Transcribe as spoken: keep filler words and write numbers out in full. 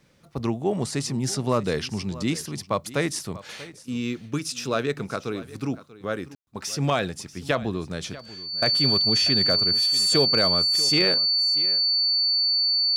По-другому с этим не совладаешь. Нужно действовать по обстоятельствам. И быть человеком, который вдруг говорит максимально, типа, я буду, значит, таким вот мужчиной, который все прямо, все...